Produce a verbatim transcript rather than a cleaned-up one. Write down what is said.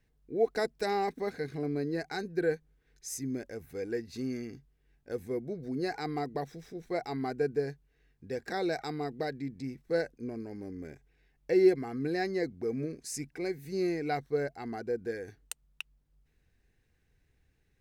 Wo katã ƒe xexlẽme nye adre, si me eve le dzĩe, eve bubu nye amagbaƒuƒu ƒe amadede, ɖeka le amagbaɖiɖi ƒe nɔnɔme me, eye mamlɛa nye gbemu si klẽ vie la ƒe amadede.